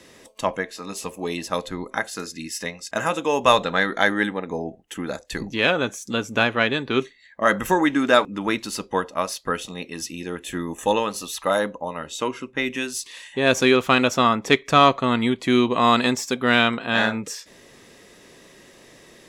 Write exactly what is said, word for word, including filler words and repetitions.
topics, a list of ways how to access these things and how to go about them. I, I really want to go through that too. Yeah, let's let's dive right into it. All right, before we do that, the way to support us personally is either to follow and subscribe on our social pages. Yeah, so you'll find us on TikTok, on YouTube, on Instagram, and... and